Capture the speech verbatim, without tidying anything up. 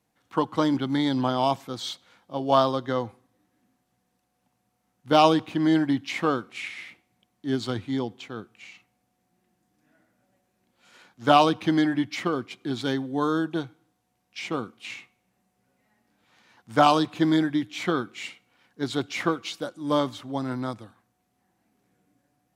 proclaimed to me in my office a while ago. Valley Community Church is a healed church. Valley Community Church is a word church. Valley Community Church is a church that loves one another.